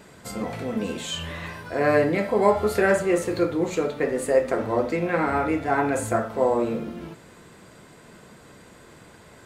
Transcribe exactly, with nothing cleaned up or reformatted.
u Niš. Njegov opus razvija se do duže od pedeset godina, ali danas ako